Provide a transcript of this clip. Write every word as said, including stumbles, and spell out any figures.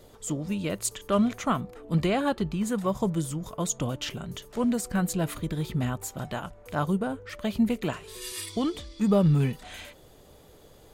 So wie jetzt Donald Trump. Und der hatte diese Woche Besuch aus Deutschland. Bundeskanzler Friedrich Merz war da. Darüber sprechen wir gleich. Und über Müll.